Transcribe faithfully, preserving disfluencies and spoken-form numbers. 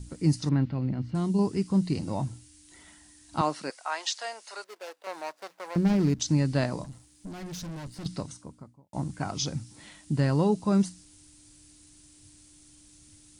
instrumentalni ansambl i Continuo. Alfred Einstein tvrdi da je to Mozartovo najličnije delo, najviše mozartovsko, kako on kaže, delo u kojem